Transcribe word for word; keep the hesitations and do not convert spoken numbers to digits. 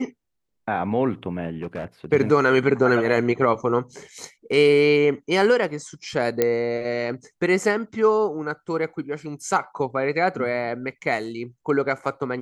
Ah, molto meglio, cazzo, di me. Perdonami, perdonami, era il microfono. E, e allora che succede? Per esempio, un attore a cui piace un sacco fare teatro è McKelly, quello che ha fatto